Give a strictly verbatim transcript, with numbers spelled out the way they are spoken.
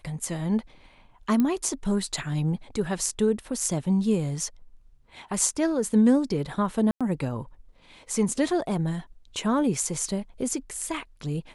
concerned, I might suppose time to have stood for seven years, as still as the mill did half an hour ago, since little Emma, Charlie's sister, is exactly